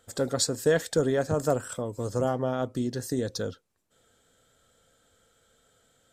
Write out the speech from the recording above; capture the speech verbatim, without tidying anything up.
Dangosodd ddealltwriaeth ardderchog o ddrama a byd y theatr.